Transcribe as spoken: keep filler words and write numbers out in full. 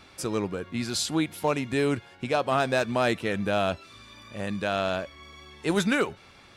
a little bit. He's a sweet, funny dude. He got behind that mic, and uh, and uh, it was new.